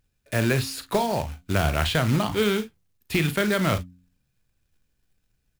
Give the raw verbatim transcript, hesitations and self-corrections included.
eller ska lära känna. Mm. Tillfälliga möten